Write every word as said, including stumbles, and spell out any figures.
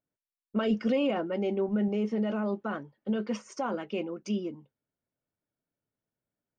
Mae Graham yn enw mynydd yn yr Alban, yn ogystal ag enw dyn.